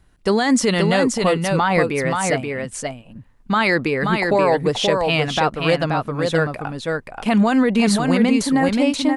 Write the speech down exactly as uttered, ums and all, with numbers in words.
De Lenz in a note quotes Meyerbeer as saying, Meyerbeer, who quarreled with Chopin about the rhythm of a mazurka. Can one reduce women to notation?